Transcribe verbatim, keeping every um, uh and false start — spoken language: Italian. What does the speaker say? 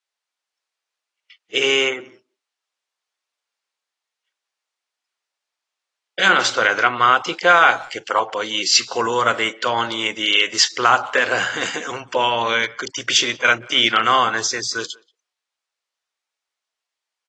E è una storia drammatica che però poi si colora dei toni di, di splatter un po' eh, tipici di Tarantino, no? Nel senso,